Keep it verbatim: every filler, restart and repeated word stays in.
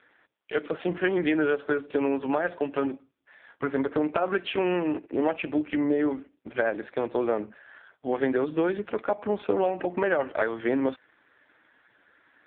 eu tô sempre vendendo as coisas que eu não uso mais, comprando. Por exemplo, eu tenho um tablet e um, um notebook meio velhos que eu não tô usando. Vou vender os dois e trocar por um celular um pouco melhor. Aí eu vendo meus